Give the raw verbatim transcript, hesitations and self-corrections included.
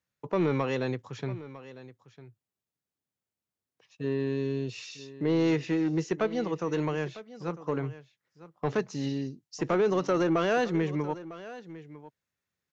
Faut pas me marier l'année prochaine. me marier l'année prochaine. C'est... Mais, mais c'est pas bien de retarder le mariage. C'est ça le problème. En fait, il... c'est pas bien de retarder le mariage, mais je me vois.